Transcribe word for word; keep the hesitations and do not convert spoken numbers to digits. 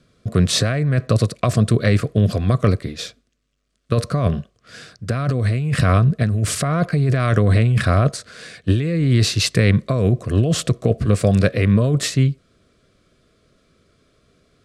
kunt zijn met dat het af en toe even ongemakkelijk is. Dat kan. Daardoor heen gaan en hoe vaker je daardoor heen gaat, leer je je systeem ook los te koppelen van de emotie